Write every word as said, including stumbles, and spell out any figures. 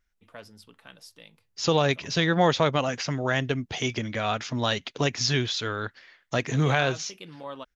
presence would kind of stink. So like, so you're more talking about like some random pagan god from like like Zeus or like who yeah, has. I'm thinking more like